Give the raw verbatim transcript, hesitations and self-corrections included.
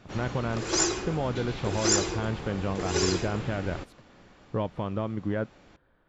نکنند که معادل چهار یا پنج فنجان قهوه جمع کرده است. راب فاندام میگوید